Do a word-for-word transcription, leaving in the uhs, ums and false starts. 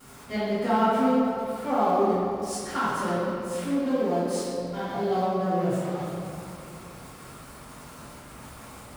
Then the gathering crowd scattered through the woods and along the river.